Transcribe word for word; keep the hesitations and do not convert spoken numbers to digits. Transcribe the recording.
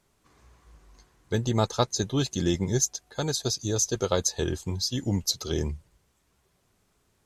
Wenn die Matratze durchgelegen ist, kann es fürs Erste bereits helfen, sie umzudrehen.